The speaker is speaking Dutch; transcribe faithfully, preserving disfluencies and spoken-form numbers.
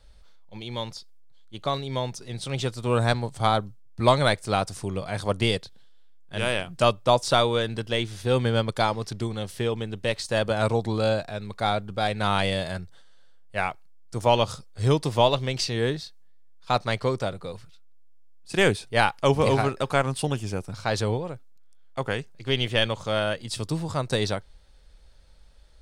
om iemand... Je kan iemand in het zonnetje zetten door hem of haar belangrijk te laten voelen en gewaardeerd. En ja, ja. Dat, dat zouden we in het leven veel meer met elkaar moeten doen en veel minder backstabben en roddelen en elkaar erbij naaien. En ja, toevallig, heel toevallig, mink serieus, gaat mijn quote daar ook over. Serieus? Ja. Over, over ga, elkaar in het zonnetje zetten? Ga je zo horen. Oké. Okay. Ik weet niet of jij nog uh, iets wil toevoegen aan Theezak.